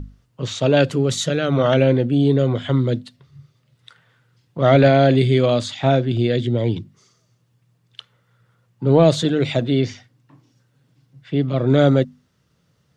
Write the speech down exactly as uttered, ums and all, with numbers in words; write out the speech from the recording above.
والصلاة والسلام على نبينا محمد وعلى آله وأصحابه أجمعين. نواصل الحديث في برنامج